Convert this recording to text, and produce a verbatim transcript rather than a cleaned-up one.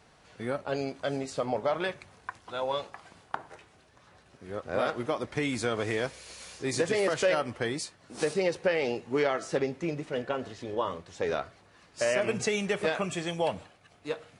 Yeah. And and need some more garlic. That one. Yeah. Right. Right. We've got the peas over here. These the are just fresh Spain, garden peas. The thing is, Spain, we are seventeen different countries in one, to say that. Um, seventeen different yeah. countries in one? Yeah.